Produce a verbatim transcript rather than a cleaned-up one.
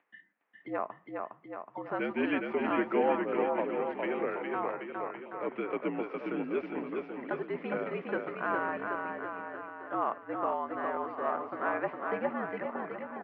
Ja, ja, ja. Och sen, det, det är lite som veganer och handelsspelare. Att det, att det måste sägas. Alltså det finns vissa som är ja, veganer och så som är vettiga.